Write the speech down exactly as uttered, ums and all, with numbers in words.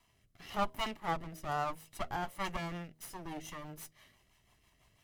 help them problem solve, to offer them solutions,